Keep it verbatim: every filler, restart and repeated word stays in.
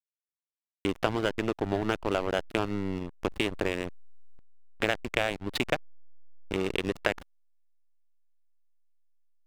Estamos haciendo como una colaboración pues, sí, entre gráfica y música. Eh, él está